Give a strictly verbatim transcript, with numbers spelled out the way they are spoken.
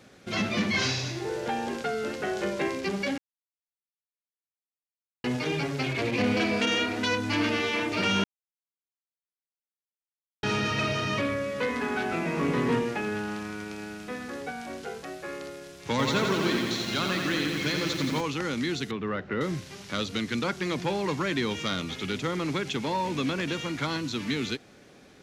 For several weeks, Johnny Green, famous composer and musical director, has been conducting a poll of radio fans to determine which of all the many different kinds of music